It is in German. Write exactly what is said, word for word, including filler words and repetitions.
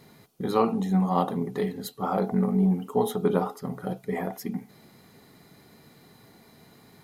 Wir sollten diesen Rat im Gedächtnis behalten und ihn mit großer Bedachtsamkeit beherzigen.